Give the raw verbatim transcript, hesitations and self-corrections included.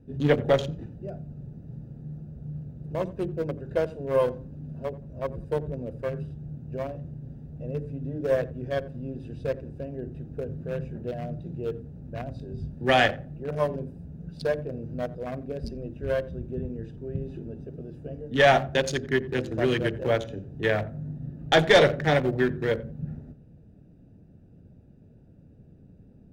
Do you have a question? Yeah. Most people in the percussion world help, help the focal in the first joint, and if you do that, you have to use your second finger to put pressure down to get bounces. Right. You're holding second knuckle. I'm guessing that you're actually getting your squeeze from the tip of this finger? Yeah, that's a good, that's a really good that. question. Yeah. I've got a kind of a weird grip.